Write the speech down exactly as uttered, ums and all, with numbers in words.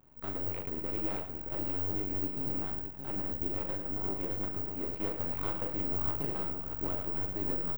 أنا أحكي بريات أجل هم يريدون أن بلادنا في أزمة سياسية حادة وخطيرة وتهدد